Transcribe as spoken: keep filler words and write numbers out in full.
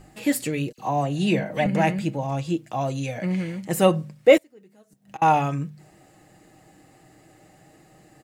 history all year, right? Mm-hmm. Black people all he- all year. Mm-hmm. And so basically because um,